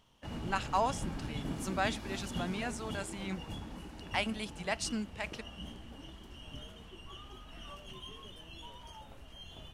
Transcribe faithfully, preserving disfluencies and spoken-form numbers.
nach außen treten. Zum Beispiel ist es bei mir so, dass ich eigentlich die letzten Packclip